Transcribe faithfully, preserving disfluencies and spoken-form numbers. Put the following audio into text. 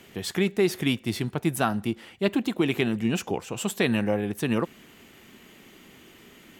Iscritte, iscritti, simpatizzanti e a tutti quelli che nel giugno scorso sostennero le elezioni europee